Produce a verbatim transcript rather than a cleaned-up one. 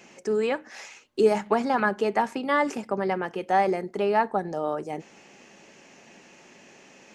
estudio. Y después la maqueta final, que es como la maqueta de la entrega cuando ya